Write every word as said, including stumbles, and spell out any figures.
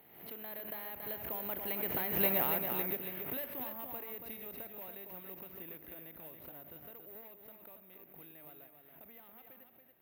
चुनना रहता है, प्लस कॉमर्स लेंगे, साइंस लेंगे, आर्ट्स लेंगे, प्लस वहाँ पर ये चीज़ होता है कॉलेज हम लोग को सिलेक्ट करने का ऑप्शन आता है। सर वो ऑप्शन कब खुलने वाला है? अब यहाँ पे